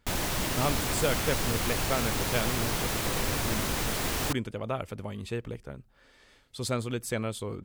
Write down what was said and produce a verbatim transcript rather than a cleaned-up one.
Han sökte efter mig på läktaren efter träningen. Hon trodde inte att jag var där för att det var ingen tjej på läktaren. Så sen så lite senare så